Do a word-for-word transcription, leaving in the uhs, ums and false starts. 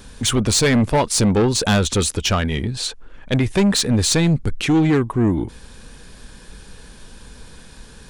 with the same thought symbols as does the Chinese, and he thinks in the same peculiar groove.